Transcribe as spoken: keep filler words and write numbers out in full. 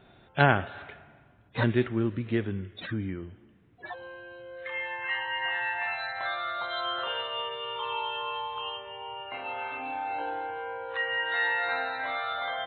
Ask, and it will be given to you.